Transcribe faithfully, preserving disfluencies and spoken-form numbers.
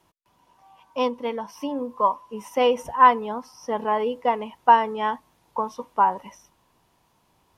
Entre los cinco y seis años se radica en España con sus padres.